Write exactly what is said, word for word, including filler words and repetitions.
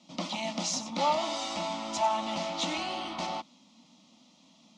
Give me some more time and a dream.